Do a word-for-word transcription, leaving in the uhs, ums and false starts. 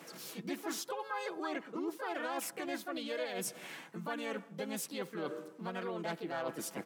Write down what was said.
Die verstom my oor hoe verraskend is van die Here is, wanneer dinge skeefloop, wanneer hulle ontdek die wêreld is stuk.